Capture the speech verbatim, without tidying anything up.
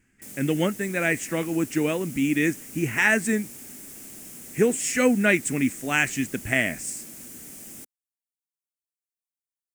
And the one thing that I struggle with Joel Embiid is he hasn't, he'll show nights when he flashes the pass.